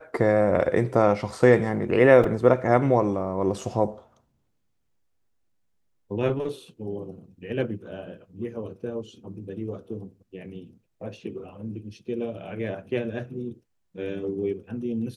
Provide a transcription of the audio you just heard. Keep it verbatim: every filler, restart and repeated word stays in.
آه، انت شخصيا يعني العيلة بالنسبة لك اهم ولا ولا الصحاب؟ والله بص، هو العيلة بيبقى ليها وقتها والصحاب بيبقى ليه وقتهم. يعني مينفعش يبقى عندي مشكلة أجي أحكيها لأهلي، آه، ويبقى عندي ناس